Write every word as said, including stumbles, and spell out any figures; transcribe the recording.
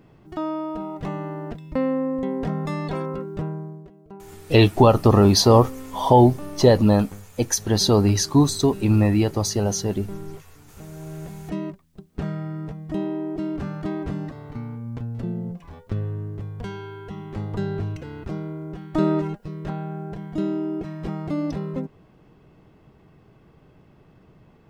El cuarto revisor, Hugh Jackman, expresó disgusto inmediato hacia la serie.